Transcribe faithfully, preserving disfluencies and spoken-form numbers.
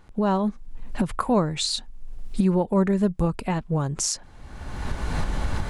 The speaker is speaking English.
Well, of course, you will order the book at once.